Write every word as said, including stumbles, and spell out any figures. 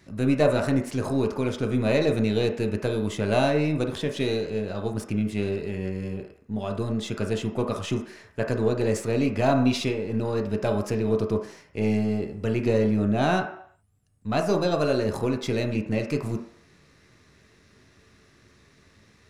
במידה ואכן יצלחו את כל השלבים האלה ונראה את בית"ר ירושלים, ואני חושב שהרוב מסכימים שמועדון שכזה שהוא כל כך חשוב לכדורגל הישראלי, גם מי שאינו אוהד בית"ר רוצה לראות אותו בליגה העליונה. מה זה אומר אבל על היכולת שלהם להתנהל כקבוצה?